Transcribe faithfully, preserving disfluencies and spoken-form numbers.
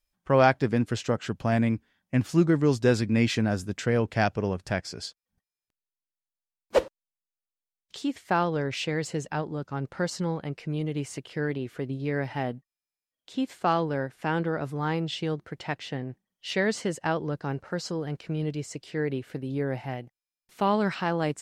proactive infrastructure planning, and Pflugerville's designation as the trail capital of Texas. Keith Fowler shares his outlook on personal and community security for the year ahead. Keith Fowler, founder of Lion Shield Protection, shares his outlook on personal and community security for the year ahead. Fowler highlights